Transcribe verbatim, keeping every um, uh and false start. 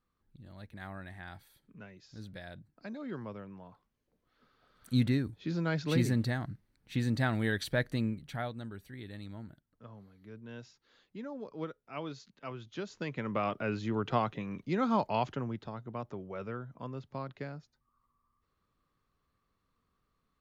you know, like an hour and a half. Nice. It was bad. I know your mother-in-law. You do. She's a nice lady. She's in town. She's in town. We are expecting child number three at any moment. Oh my goodness. You know what, what I was I was just thinking about as you were talking. You know how often we talk about the weather on this podcast?